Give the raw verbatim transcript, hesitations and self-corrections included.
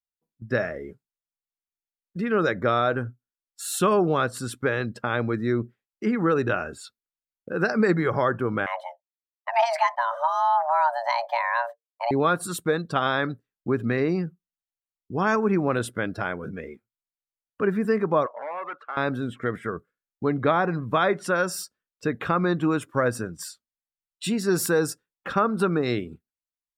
day. Do you know that God so wants to spend time with you? He really does. That may be hard to imagine. I mean, he's got the whole world to take care of. And he wants to spend time with me. Why would he want to spend time with me? But if you think about all the times in Scripture when God invites us to come into his presence, Jesus says, come to me.